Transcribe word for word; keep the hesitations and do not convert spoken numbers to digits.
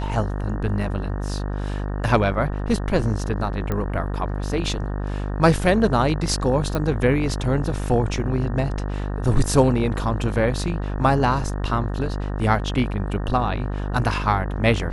health and benevolence. However, his presence did not interrupt our conversation. My friend and I discoursed on the various turns of fortune we had met, though it's only in controversy, my last pamphlet, The Archdeacon's Reply, and The Hard Measure,